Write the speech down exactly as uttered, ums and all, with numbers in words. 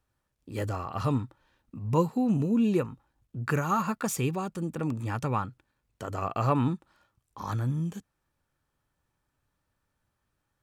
यदा अहं बहुमूल्यं ग्राहकसेवातन्त्रं ज्ञातवान् तदा अहम् आनन्दम्